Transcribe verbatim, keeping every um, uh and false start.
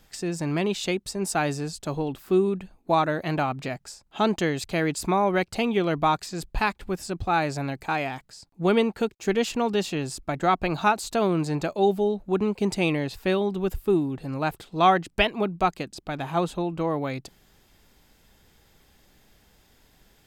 boxes in many shapes and sizes to hold food, water, and objects. Hunters carried small rectangular boxes packed with supplies in their kayaks. Women cooked traditional dishes by dropping hot stones into oval, wooden containers filled with food and left large bentwood buckets by the household doorway.